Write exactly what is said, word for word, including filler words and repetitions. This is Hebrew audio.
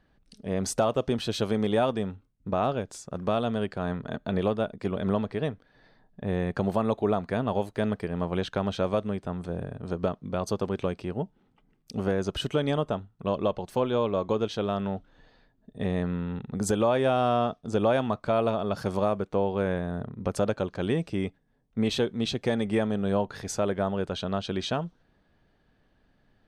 הם סטארט-אפים ששווים מיליארדים בארץ, את באה לאמריקאים, אני לא יודע, כאילו, הם לא מכירים. כמובן לא כולם, כן? הרוב כן מכירים, אבל יש כמה שעבדנו איתם ובארצות הברית לא הכירו, וזה פשוט לא עניין אותם. לא הפורטפוליו, לא הגודל שלנו. זה לא היה, זה לא היה מכה לחברה בתור, בצד הכלכלי, כי מי ש, מי שכן הגיע מניו יורק חיסה לגמרי את השנה שלי שם.